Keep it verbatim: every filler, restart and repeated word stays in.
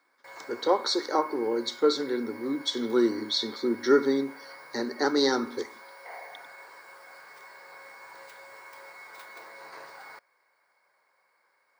The toxic alkaloids present in the roots and leaves include drivine and amianthine.